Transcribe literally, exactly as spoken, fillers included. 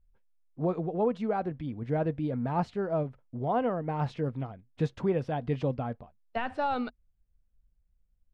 What, what would you rather be? Would you rather be a master of one or a master of none? Just tweet us at Digital Dive Pod. That's um